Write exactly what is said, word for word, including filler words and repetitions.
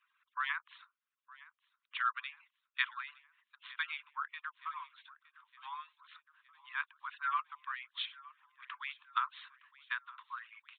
France, Germany, Italy, and Spain were interposed, walls yet without a breach, between us and the plague.